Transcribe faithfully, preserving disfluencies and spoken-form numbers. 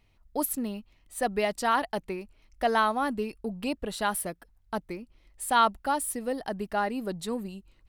ਉਸ ਨੇ ਸਭਿਆਚਾਰ ਅਤੇ ਕਲਾਵਾਂ ਦੇ ਉੱਘੇ ਪ੍ਰਸ਼ਾਸਕ ਅਤੇ ਸਾਬਕਾ ਸਿਵਲ ਅਧਿਕਾਰੀ ਵਜੋਂ ਵੀ